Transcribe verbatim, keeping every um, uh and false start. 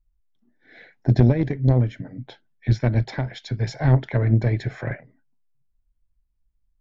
The delayed acknowledgement is then attached to this outgoing data frame.